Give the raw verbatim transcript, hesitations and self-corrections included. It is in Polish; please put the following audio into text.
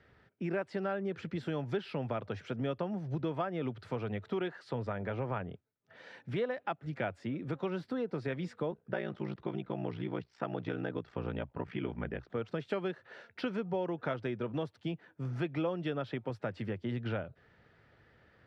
irracjonalnie przypisują wyższą wartość przedmiotom, w budowanie lub tworzenie których są zaangażowani. Wiele aplikacji wykorzystuje to zjawisko, dając użytkownikom możliwość samodzielnego tworzenia profilu w mediach społecznościowych czy wyboru każdej drobnostki w wyglądzie naszej postaci w jakiejś grze.